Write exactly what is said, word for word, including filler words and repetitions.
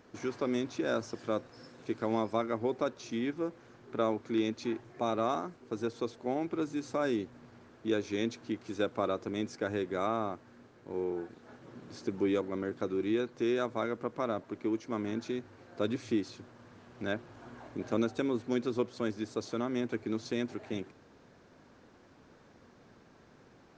justamente essa, para ficar uma vaga rotativa para o cliente parar, fazer suas compras e sair. E a gente que quiser parar também, descarregar ou distribuir alguma mercadoria, ter a vaga para parar, porque ultimamente está difícil, né? Então nós temos muitas opções de estacionamento aqui no centro. Quem